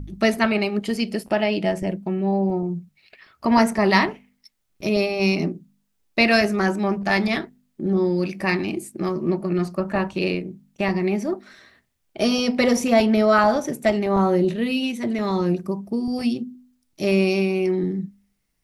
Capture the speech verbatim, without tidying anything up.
Pues también hay muchos sitios para ir a hacer como, como a escalar, eh, pero es más montaña, no volcanes, no, no conozco acá que, que hagan eso. Eh, pero sí hay nevados, está el nevado del Ruiz, el nevado del Cocuy. em,